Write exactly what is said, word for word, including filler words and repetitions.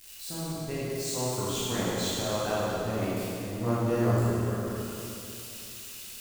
Some big sulfur springs spout out of the bank and run down to the river.